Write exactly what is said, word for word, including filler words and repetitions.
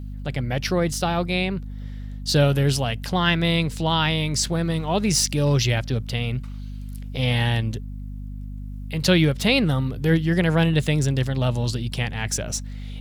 like a Metroid-style game. So there's like climbing, flying, swimming, all these skills you have to obtain. And until you obtain them, you're going to run into things in different levels that you can't access.